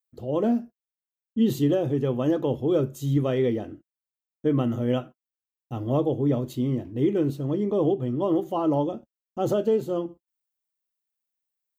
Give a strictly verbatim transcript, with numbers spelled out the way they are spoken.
妥咧，於是咧佢就揾一個好有智慧嘅人去問佢啦。嗱、啊，我係一個好有錢嘅人，理論上我應該好平安、好快樂噶，但實際上